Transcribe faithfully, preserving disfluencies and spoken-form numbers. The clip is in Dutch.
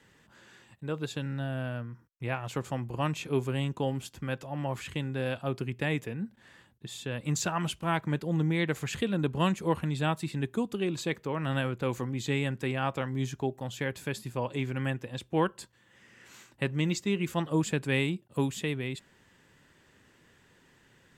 En dat is een, uh, ja, een soort van brancheovereenkomst met allemaal verschillende autoriteiten. Dus uh, in samenspraak met onder meer de verschillende brancheorganisaties in de culturele sector. En dan hebben we het over museum, theater, musical, concert, festival, evenementen en sport. Het ministerie van O Z W, O C W...